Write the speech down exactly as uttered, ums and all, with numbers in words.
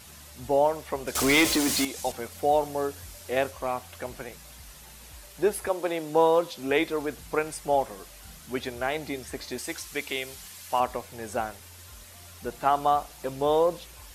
born from the creativity of a former aircraft company. This company merged later with Prince Motor, which in nineteen sixty-six became part of Nissan. The Tama emerged